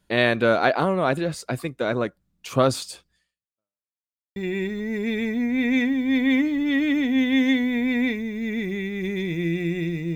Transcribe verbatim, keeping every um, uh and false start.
And uh, I I don't know. I just I think that I like trust.